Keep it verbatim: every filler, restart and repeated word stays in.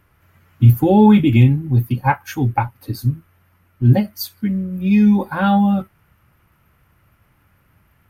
Before we begin with the actual baptism, let's renew our...